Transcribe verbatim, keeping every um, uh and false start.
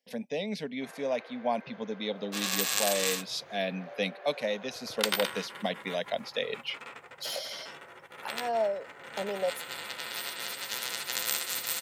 different things, or do you feel like you want people to be able to read your plays and think, okay, this is sort of what this might be like on stage? Uh, I mean, that's